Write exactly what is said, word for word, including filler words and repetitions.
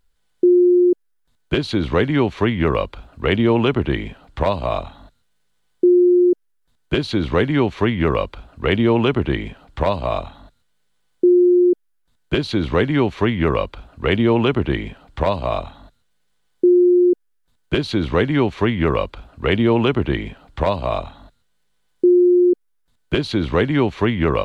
This is Radio Free Europe, Radio Liberty, Praha. This is Radio Free Europe, Radio Liberty, Praha. This is Radio Free Europe, Radio Liberty, Praha. This is Radio Free Europe, Radio Liberty, Praha. This is Radio Free Europe,